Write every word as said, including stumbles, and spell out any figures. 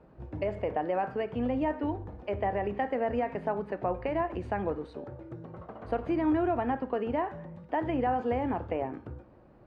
Beste talde batzuekin lehiatu eta errealitate berriak ezagutzeko aukera izango duzu. zortziehun euro banatuko dira talde irabazleen artean.